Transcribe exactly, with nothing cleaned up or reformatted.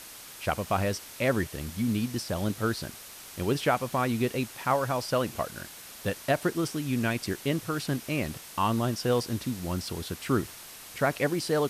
Shopify has everything you need to sell in person. And with Shopify, you get a powerhouse selling partner that effortlessly unites your in-person and online sales into one source of truth. Track every sale